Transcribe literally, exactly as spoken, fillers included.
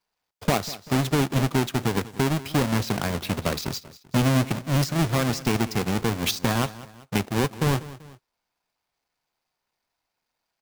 Plus, Breezeway integrates with over thirty P M S and I O T devices, meaning you can easily harness data to enable your staff, make work more